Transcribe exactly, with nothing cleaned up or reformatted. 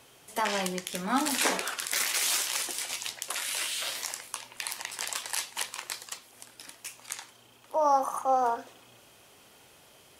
Давай, Микки Маус. Ого.